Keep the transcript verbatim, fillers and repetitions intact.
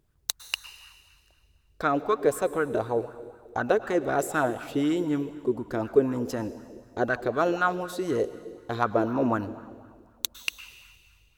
Kanko kɛse kor da hɔ. Adaka ebiasa a hwee nnyim gugu kanko no nkyɛn. Adakaba no n'ahosu yɛ ahaban mono.